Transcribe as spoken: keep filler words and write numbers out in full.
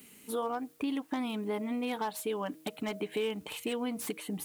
ẓuṛant tilufa n yimdanen d yiɣersiwen akken ad d-ifriren tektiwin seg